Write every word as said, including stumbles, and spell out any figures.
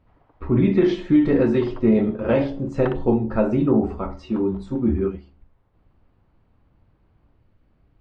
Politisch fühlte er sich dem rechten Centrum-Casino-Fraktion zugehörig.